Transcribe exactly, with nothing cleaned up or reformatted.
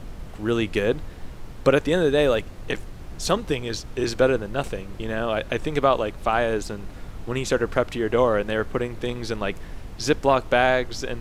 really good. But at the end of the day, like, if something is, is better than nothing, you know, I, I think about like Fayez and when he started Prep to Your Door and they were putting things in like Ziploc bags and